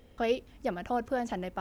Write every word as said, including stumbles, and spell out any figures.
เฮ้ยอย่ามาโทษเพื่อนฉันได้ปะ